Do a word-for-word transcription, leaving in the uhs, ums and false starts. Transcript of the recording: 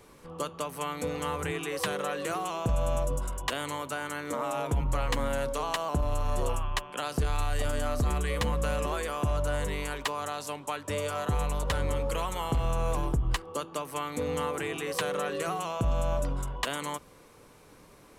Todo esto fue en abril y se ralió. De no tener nada, comprarme de todo. Gracias a Dios ya salimos del hoyo. Tenía el corazón partido, ahora lo tengo en cromo. Todo esto fue en abril y se ralió. De no